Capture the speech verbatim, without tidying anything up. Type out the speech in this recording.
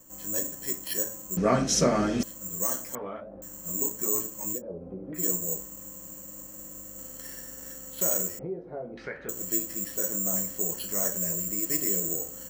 to make the picture the right size and the right colour and look good on the L E D video wall. So here's how you set up a V T seven ninety-four to drive an L E D video wall.